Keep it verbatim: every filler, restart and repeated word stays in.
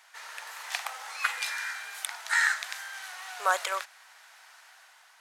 Motor